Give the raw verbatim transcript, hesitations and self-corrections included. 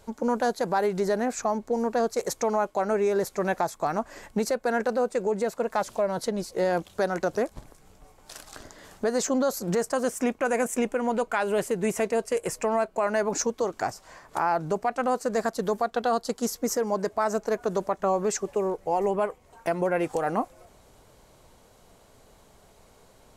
সম্পূর্ণটা হচ্ছে বাড়ির ডিজাইনের, সম্পূর্ণটা হচ্ছে স্টোন ওয়ার্ক করানো, রিয়েল স্টোনের কাজ করানো। নিচের প্যানেলটাতে হচ্ছে গর্জিয়াস করে কাজ করানো আছে নিচে প্যানেলটাতে। বেশ সুন্দর ড্রেসটা হচ্ছে স্লিপটা দেখেন, স্লিপের মধ্যে কাজ রয়েছে, দুই সাইডে হচ্ছে স্টোন ওয়ার্ক করানো এবং সুতোর কাজ। আর দোপাট্টাটা হচ্ছে দেখাচ্ছি, দোপাট্টাটা হচ্ছে কিসমিসের মধ্যে পাঁচ হাতের একটা দোপাট্টা হবে, সুতোর অল ওভার এমব্রয়ডারি করানো।